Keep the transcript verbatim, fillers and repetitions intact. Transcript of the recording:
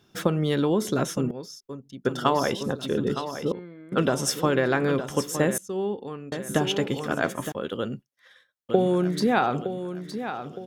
von mir loslassen muss und die betrauere ich natürlich so. Mhm. Und das ist voll der lange Prozess so und da stecke ich gerade einfach voll drin. Und ja, und ja.